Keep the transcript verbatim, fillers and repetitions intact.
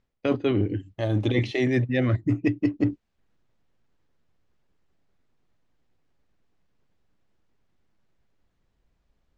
Tabii tabii. Yani direkt şey de diyemem.